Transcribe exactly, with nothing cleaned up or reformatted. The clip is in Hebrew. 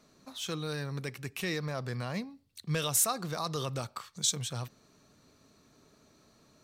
של מדקדקי ימי הביניים, מרס"ג ועד רד"ק, זה שם שאהב.